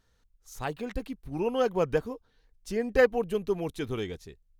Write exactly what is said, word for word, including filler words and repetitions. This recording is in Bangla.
সাইকেলটা কি পুরনো একবার দেখো। চেনটায় পর্যন্ত মরচে ধরে গেছে।